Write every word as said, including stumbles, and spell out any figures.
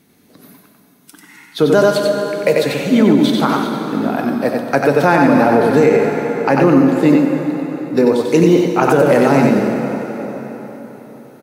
So that's, it's a huge task. You know, and at, at the time when I was there, I don't think there was any other airline